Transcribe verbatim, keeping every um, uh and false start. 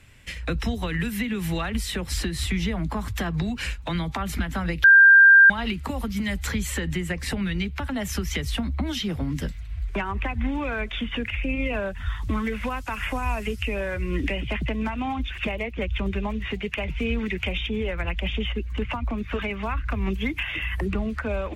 pour lever le voile sur ce sujet encore tabou. On en parle ce matin avec moi, les coordinatrices des actions menées par l'association en Gironde. Il y a un tabou euh, qui se crée, euh, on le voit parfois avec euh, ben, certaines mamans qui allaitent et à qui on demande de se déplacer ou de cacher, euh, voilà, cacher ce, ce sein qu'on ne saurait voir, comme on dit. Donc euh,